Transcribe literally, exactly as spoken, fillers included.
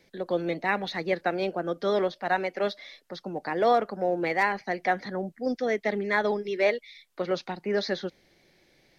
lo comentábamos ayer también, cuando todos los parámetros, pues como calor, como humedad, alcanzan un punto determinado, un nivel, pues los partidos se suspenden.